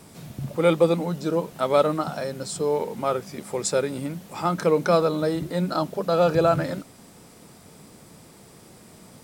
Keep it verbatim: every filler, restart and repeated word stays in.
kuleel badan u jiro abaarana ayna soo maaragtay fool saaran yihiin waxaan kaloon ka hadalnay in aan ku dhaqaaqi laana in